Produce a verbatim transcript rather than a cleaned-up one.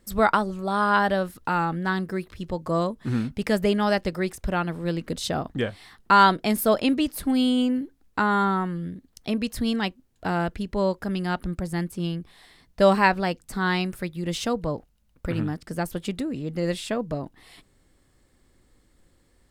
where a lot of um, non-Greek people go mm-hmm. because they know that the Greeks put on a really good show. Yeah. Um, and so in between, um, in between like uh, people coming up and presenting, they'll have like time for you to showboat pretty mm-hmm. much because that's what you do. You did a showboat.